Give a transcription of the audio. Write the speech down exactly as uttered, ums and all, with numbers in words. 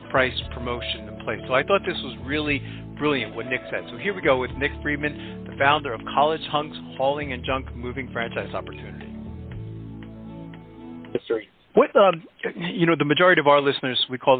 price promotion in place. So I thought this was really brilliant what Nick said. So here we go with Nick Friedman, the founder of College Hunks Hauling and Junk Moving Franchise Opportunity. History. What, um, you know, the majority of our listeners, we call